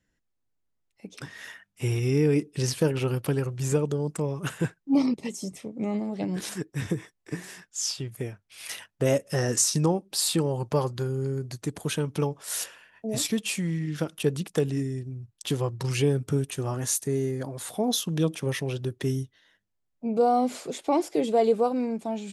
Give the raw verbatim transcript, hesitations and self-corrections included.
Ok. Et oui, j'espère que j'aurai pas l'air bizarre devant toi. Non, pas du tout. Non, non, vraiment. Super. Ben, euh, sinon, si on repart de, de tes prochains plans, Ouais. est-ce que tu, enfin, tu as dit que t'allais, tu vas bouger un peu, tu vas rester en France ou bien tu vas changer de pays? Ben, f- je pense que je vais aller voir, m- enfin, je